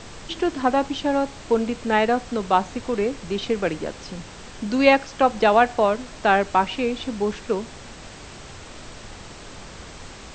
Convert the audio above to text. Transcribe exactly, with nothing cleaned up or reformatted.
ধাঁধা বিশারদ পণ্ডিত ন্যায়রত্ন বাসে করে দেশের বাড়ি যাচ্ছেন। দুই এক স্টপ যাওয়ার পর তার পাশে এসে বসল